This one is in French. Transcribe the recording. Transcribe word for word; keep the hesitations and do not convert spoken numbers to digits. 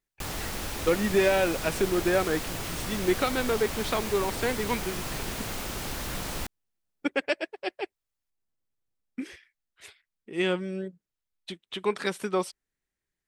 Dans l'idéal, assez moderne avec une piscine, mais quand même avec le charme de l'ancien, des grandes de vitrine. Et euh, tu, tu comptes rester dans ce